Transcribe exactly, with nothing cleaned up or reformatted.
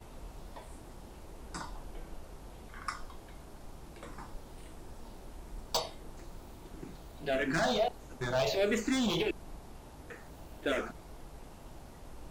Дорогая, собирайся побыстрее. Так.